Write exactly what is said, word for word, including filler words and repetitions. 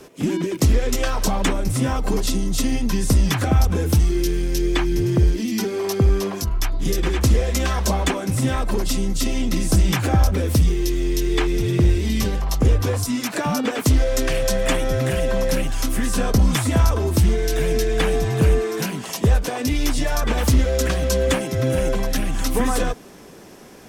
Ye be tieni akwa banti akwa chin chin disi kabe fie. Ye be tieni akwa banti akwa chin chin disi kabe fie. Ye be si kabe fie. Frise busia o fie. Ye penija be fie.